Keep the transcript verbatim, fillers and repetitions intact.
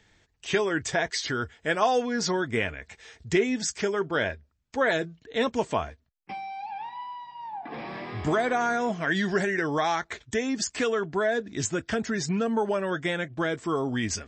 Killer texture and always organic. Dave's Killer Bread. Bread amplified. Bread aisle, are you ready to rock? Dave's Killer Bread is the country's number one organic bread for a reason.